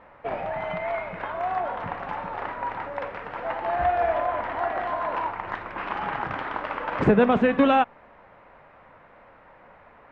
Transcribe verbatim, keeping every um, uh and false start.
Este tema se titula